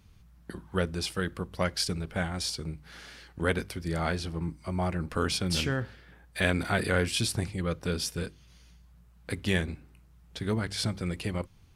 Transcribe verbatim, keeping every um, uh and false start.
read this very perplexed in the past and read it through the eyes of a, a modern person. Sure. And, and I, I was just thinking about this, that, again, to go back to something that came up